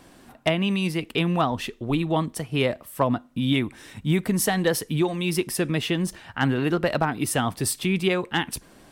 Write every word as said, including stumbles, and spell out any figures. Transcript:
any music in Welsh, we want to hear from you. You can send us your music submissions and a little bit about yourself to studio at